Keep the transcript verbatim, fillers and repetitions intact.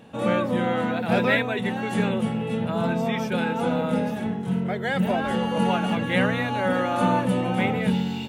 Where's your uh, name of Yakuza uh, Zisha is uh, my grandfather. From what, Hungarian or uh, Romanian?